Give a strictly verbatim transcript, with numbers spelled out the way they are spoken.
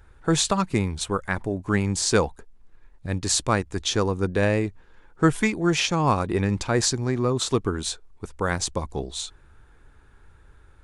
Her stockings were apple-green silk, and despite the chill of the day, her feet were shod in enticingly low slippers with brass buckles.